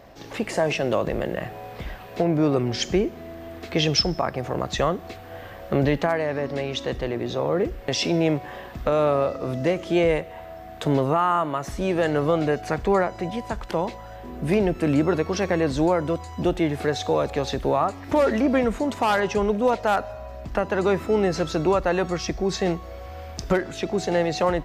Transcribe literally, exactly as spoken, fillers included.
Fiksa që ndodhi me ne. Unë mbyllëm në shtëpi, kishim shumë pak informacion, në dritarja e vetme ishte televizori, ne shinim uh, vdekje të mëdha, masive në vëndet caktuara, të gjitha këto vinë në këtë libër dhe kush e ka lexuar do, do t'i rifreskohet kjo situatë. Por libri në fund fare që unë nuk dua ta, ta tregoj fundin sepse dua ta lë për shikuesin për shikuesin e emisionit